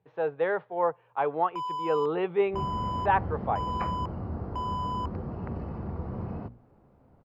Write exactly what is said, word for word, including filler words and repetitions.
It says, therefore, I want you to be a living sacrifice.